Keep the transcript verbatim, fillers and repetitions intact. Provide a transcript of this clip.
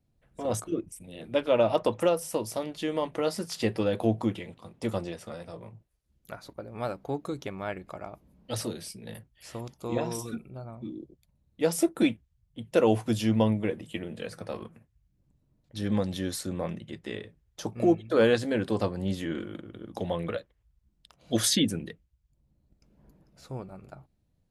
まあ、そそうですね。だから、あと、プラス、そう、さんじゅうまんプラスチケット代、航空券かっていう感じですかね、多分。う。あ、そっか、でもまだ航空券もあるから、あ、そうですね。相当安だな。く、安くい行ったら往復じゅうまんぐらいできるんじゃないですか、多分。じゅうまん、十数万で行けて、直行便とうん。かやり始めると多分にじゅうごまんぐらい。オフシーズンで。そうなんだ。